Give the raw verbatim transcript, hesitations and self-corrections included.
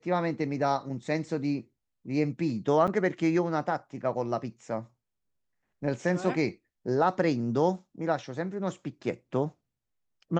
effettivamente mi dà un senso di riempito, anche perché io ho una tattica con la pizza. Nel senso Cioè? che la prendo, mi lascio sempre uno spicchietto, me